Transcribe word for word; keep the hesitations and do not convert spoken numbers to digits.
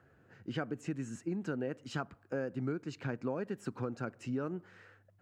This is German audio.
Ich habe jetzt hier dieses Internet, ich habe äh, die Möglichkeit, Leute zu kontaktieren,